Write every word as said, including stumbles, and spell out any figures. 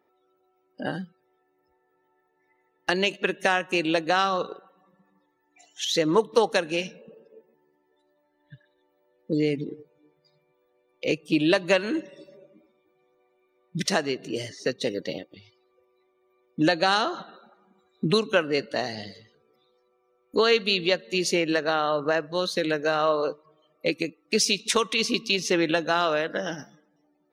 अनेक प्रकार के लगाव से मुक्त होकर के एक की लगन बिठा देती है सत्संग के टाइम पे, लगाव दूर कर देता है। कोई भी व्यक्ति से लगाव, वैभव से लगाव, एक, एक किसी छोटी सी चीज से भी लगाव है ना,